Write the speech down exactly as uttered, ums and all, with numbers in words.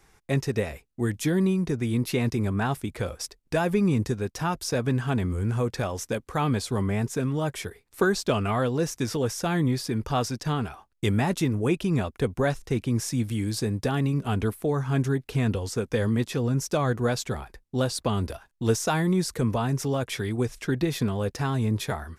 And today, we're journeying to the enchanting Amalfi Coast, diving into the top seven honeymoon hotels that promise romance and luxury. First on our list is Lasarnus in Positano. Imagine waking up to breathtaking sea views and dining under four hundred candles at their Michelin-starred restaurant, La Sponda. Lasarnus combines luxury with traditional Italian charm,